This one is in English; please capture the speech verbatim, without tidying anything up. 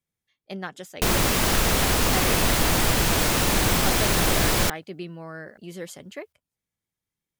and not just like try to be more user centric.